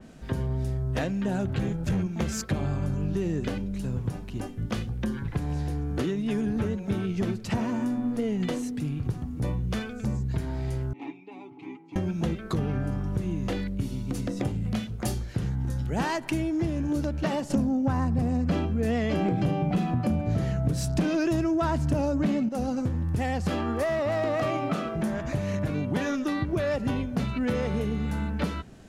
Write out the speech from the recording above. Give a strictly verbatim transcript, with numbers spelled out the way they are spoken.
And I'll give you my scarlet cloak, yeah. Will you lend me your talents, please? And I'll give you my gold with ease, yeah. The bride came in with a glass of wine and a ring. We stood and watched her in the passing rain. And when the wedding was ready,